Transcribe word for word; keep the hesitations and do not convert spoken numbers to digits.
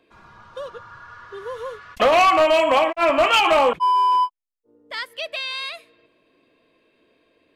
No, no, no, no, no, no, no, no.